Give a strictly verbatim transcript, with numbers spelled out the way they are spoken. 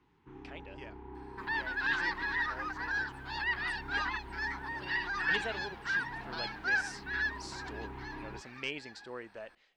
Kinda. Yeah. And is that a little cheap for like this story? You know, this amazing story that